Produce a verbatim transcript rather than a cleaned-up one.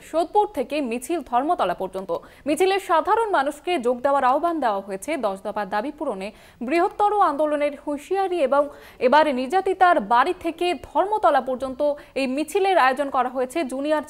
সোদপুর থেকে মিছিল ধর্মতলা পর্যন্ত। মিছিলে সাধারণ মানুষকে যোগ দেওয়ার আহ্বান দেওয়া হয়েছে। দশ দফার দাবি পূরণে বৃহত্তর আন্দোলনের হুঁশিয়ারি এবং এবার নির্যাতিতার বাড়ি থেকে ধর্মতলা পর্যন্ত এই মিছিলের আয়োজন করা হয়েছে জুনিয়র